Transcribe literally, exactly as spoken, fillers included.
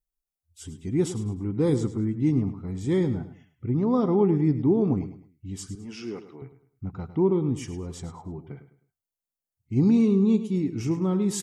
С интересом наблюдая за поведением хозяина, приняла роль ведомой, если не жертвы, на которую началась охота. Имея некий журналистский